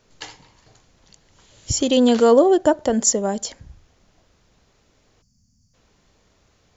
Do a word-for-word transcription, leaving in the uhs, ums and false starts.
сиреноголовый как танцевать